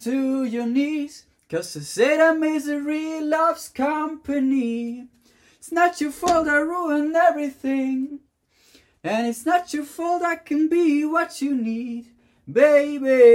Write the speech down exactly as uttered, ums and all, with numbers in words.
to your knees, 'cause they say that misery loves company. It's not your fault I ruined everything, and it's not your fault I can be what you need, baby.